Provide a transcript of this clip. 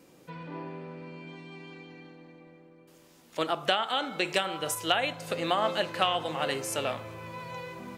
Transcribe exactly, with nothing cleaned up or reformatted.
Und ab da an begann das Leid für Imam al-Kadhim a.s.